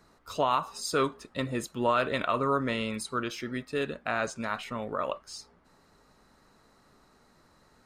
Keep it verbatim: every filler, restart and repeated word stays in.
Cloth soaked in his blood and other remains were distributed as national relics.